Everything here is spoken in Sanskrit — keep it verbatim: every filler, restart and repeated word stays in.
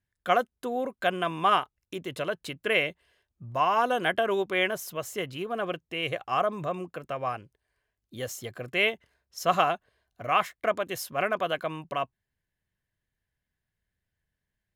कळत्तूर् कन्नम्मा इति चलच्चित्रे बालनटरूपेण स्वस्य जीवनवृत्तेः आरम्भं कृतवान्, यस्य कृते सः राष्ट्रपतिस्वर्णपदकं प्राप्तवान्।